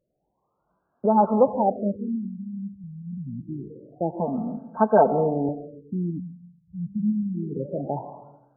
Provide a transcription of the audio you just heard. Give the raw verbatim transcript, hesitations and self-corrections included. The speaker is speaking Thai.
ยังไงคุณลูกค้าเป็นที่จะส่งถ้าเกิดมีมีมีเดี๋ยวส่งไป